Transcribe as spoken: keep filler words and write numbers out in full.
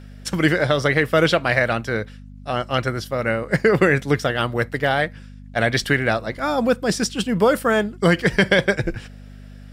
somebody, I was like, hey, Photoshop my head onto uh, onto this photo where it looks like I'm with the guy. And I just tweeted out like, oh, I'm with my sister's new boyfriend. Like,